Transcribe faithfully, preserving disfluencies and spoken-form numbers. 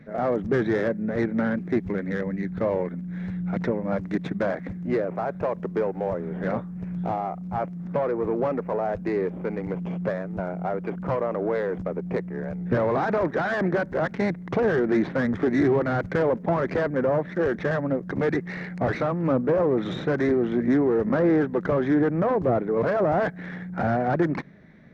I was busy. I had eight or nine people in here when you called, and I told them I'd get you back. Yes, I talked to Bill Moyers. Yeah? Uh, I thought it was a wonderful idea sending Mister Stanton. Uh, I was just caught unawares by the ticker. And yeah, well, I don't, I haven't got, I can't clear these things with you when I tell a point a cabinet officer or chairman of a committee or something. Uh, Bill was said he was, you were amazed because you didn't know about it. Well, hell, I, I, I didn't.